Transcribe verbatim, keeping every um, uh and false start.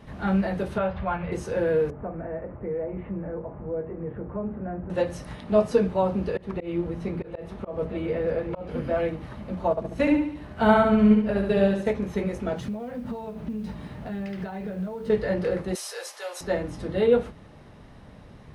Um, and the first one is uh, some uh, aspiration uh, of the word initial consonant. That's not so important uh, today. We think that's probably uh, not a very important thing. Um, uh, the second thing is much more important. Uh, Geiger noted, and uh, this uh, still stands today, of